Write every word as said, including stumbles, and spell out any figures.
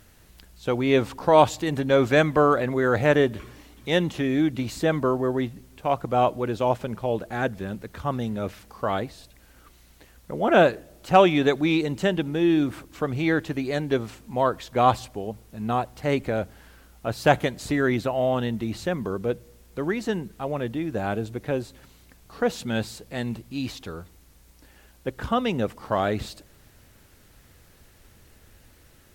So we have crossed into November and we are headed into December, where we talk about what is often called Advent, the coming of Christ. I want to tell you that we intend to move from here to the end of Mark's Gospel and not take a, a second series on in December. But the reason I want to do that is because Christmas and Easter, the coming of Christ,